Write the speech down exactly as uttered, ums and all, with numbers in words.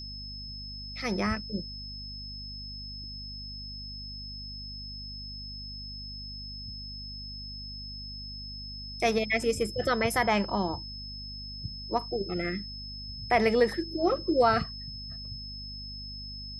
หายากอยู่ แต่เยนาซิสซิสก็จะไม่แสดงออกว่ากลัวนะแต่ลึกๆคือกลัวกลัว